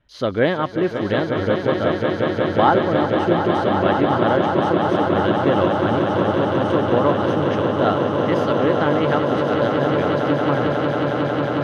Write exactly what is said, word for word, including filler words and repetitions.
सगळें आपले फुड्यांत घडत वता. बालपणापसून तो संभाजी महाराज कसो कसो घडत गेलो आनी खरो तो कसो बरो आसूंक शकता, हें सगळें ताणें ह्या पुस्तकांतल्यान वेवस्थीत मांडलां.